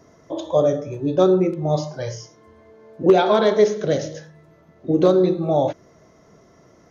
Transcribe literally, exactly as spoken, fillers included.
correctly. We don't need more stress. We are already stressed. We don't need more.